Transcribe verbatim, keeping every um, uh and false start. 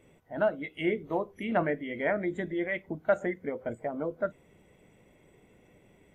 है ना। ये एक दो तीन हमें दिए गए और नीचे दिए गए खुद का सही प्रयोग करके हमें उत्तर